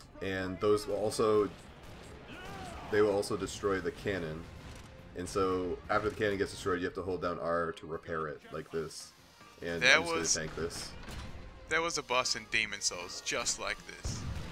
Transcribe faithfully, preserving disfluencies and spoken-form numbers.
and those will also they will also destroy the cannon. And so after the cannon gets destroyed, you have to hold down R to repair it, like this. And that I'm just was, gonna tank this. That was a boss in Demon Souls, just like this.